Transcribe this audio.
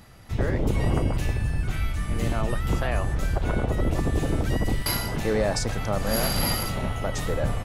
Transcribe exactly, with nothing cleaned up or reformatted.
through, and then I'll lift the sail. Here we are, second time round, much better.